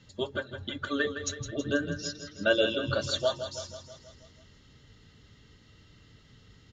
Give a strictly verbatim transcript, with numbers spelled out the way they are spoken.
open eucalypt woodlands, melaleuca swamps.